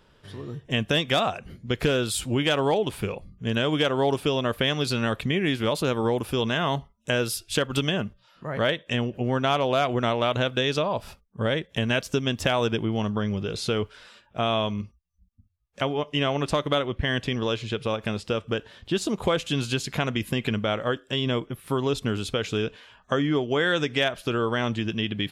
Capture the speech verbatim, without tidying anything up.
Absolutely. And thank God, because we got a role to fill. You know, we got a role to fill in our families and in our communities. We also have a role to fill now as shepherds of men. Right. Right. And we're not allowed, we're not allowed to have days off. Right. And that's the mentality that we want to bring with this. So, um, I w- you know, I want to talk about it with parenting, relationships, all that kind of stuff, but just some questions just to kind of be thinking about it. Are, you know, for listeners especially, are you aware of the gaps that are around you that need to be